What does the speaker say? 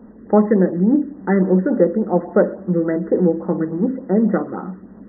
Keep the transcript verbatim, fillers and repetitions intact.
Fortunately, I am also getting offered romantic comedies and drama.